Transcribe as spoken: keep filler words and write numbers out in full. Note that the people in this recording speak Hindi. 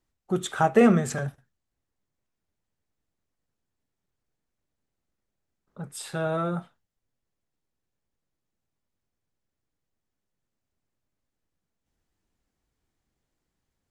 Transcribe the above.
कुछ खाते हैं हमेशा? अच्छा।